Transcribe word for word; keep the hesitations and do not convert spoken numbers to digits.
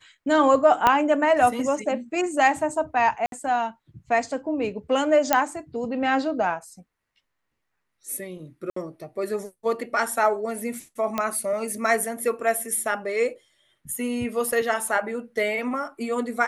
Não, eu, ainda melhor sim, que você sim. fizesse essa, essa festa comigo, planejasse tudo e me ajudasse. Sim, pronto. Pois eu vou te passar algumas informações, mas antes eu preciso saber se você já sabe o tema e onde vai